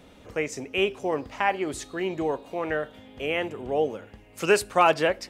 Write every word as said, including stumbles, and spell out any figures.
Place an Acorn patio screen door corner and roller. For this project,